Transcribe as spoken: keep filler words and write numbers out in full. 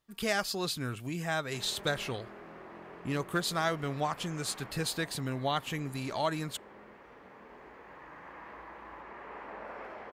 Podcast listeners, we have a special. You know, Chris and I have been watching the statistics and been watching the audience